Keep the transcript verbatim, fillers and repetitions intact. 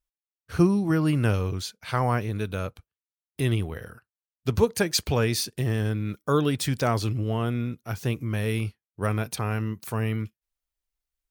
Who really knows how I ended up anywhere? The book takes place in early two thousand one, I think May, around that time frame.